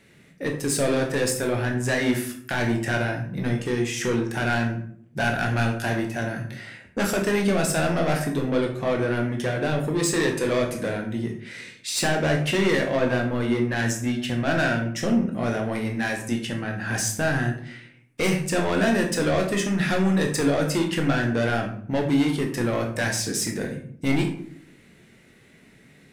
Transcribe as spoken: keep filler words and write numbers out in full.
اتصالات اصطلاحاً ضعیف قوی ترن، اینایی که شلترن در عمل قوی ترن. به خاطر اینکه مثلا من وقتی دنبال کار دارم میکردم خب یه سری اطلاعاتی دارم دیگه. شبکه آدمای نزدیک منم، چون آدمای نزدیک من هستن، احتمالاً اطلاعاتشون همون اطلاعاتیه که من دارم. ما به یک اطلاعات دسترسی داریم. یعنی